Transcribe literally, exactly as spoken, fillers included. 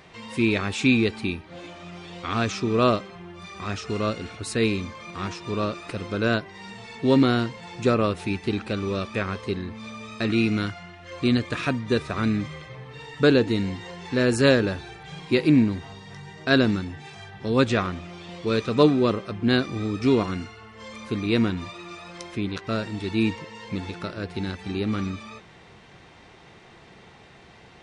في عشية عاشوراء، عاشوراء الحسين، عاشوراء كربلاء، وما جرى في تلك الواقعة الأليمة، لنتحدث عن بلد لا زال يئن ألما ووجعا ويتضور أبناؤه جوعا في اليمن. في لقاء جديد من لقاءاتنا في اليمن.